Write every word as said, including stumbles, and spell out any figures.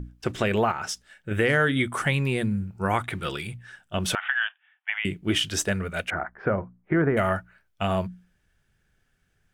to play last. They're Ukrainian rockabilly. Um, so I figured maybe we should just end with that track. So here they are. Um,